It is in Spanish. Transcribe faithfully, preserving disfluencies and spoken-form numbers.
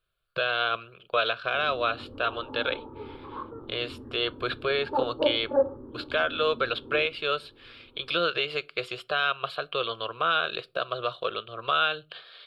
hasta Guadalajara o hasta Monterrey, este pues puedes como que buscarlo, ver los precios, incluso te dice que si está más alto de lo normal, está más bajo de lo normal,